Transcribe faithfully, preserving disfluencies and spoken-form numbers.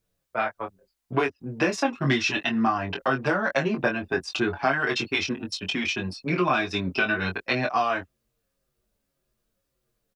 back on this. With this information in mind, are there any benefits to higher education institutions utilizing generative A I?